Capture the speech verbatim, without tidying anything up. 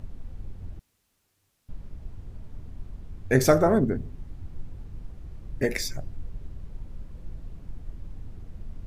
Exactamente. Exacto.